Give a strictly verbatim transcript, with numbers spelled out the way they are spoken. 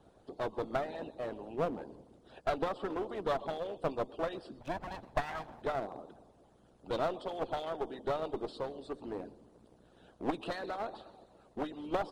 of the man and woman, and thus removing the home from the place given it by God, then untold harm will be done to the souls of men. We cannot, we must